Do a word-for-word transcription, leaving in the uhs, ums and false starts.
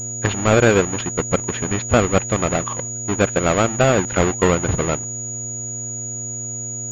Es madre del músico y percusionista Alberto Naranjo, líder de la banda El Trabuco Venezolano.